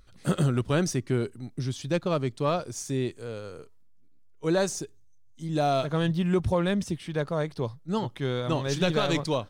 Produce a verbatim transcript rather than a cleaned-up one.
Le problème, c'est que je suis d'accord avec toi. C'est euh, Aulas, il a. T'as quand même dit le problème, c'est que je suis d'accord avec toi. Non, Donc, euh, non, je suis d'accord avec avoir... toi.